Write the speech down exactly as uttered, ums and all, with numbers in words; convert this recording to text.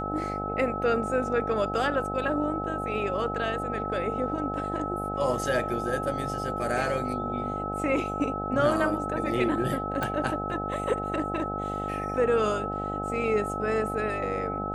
Entonces fue como toda la escuela juntas y otra vez en el colegio juntas. O sea, que ustedes también se separaron y... Sí, no, no hablamos casi que nada. Pero sí, después... Eh,